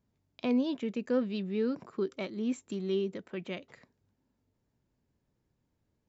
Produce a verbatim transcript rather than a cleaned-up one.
any judicial review could at least delay the project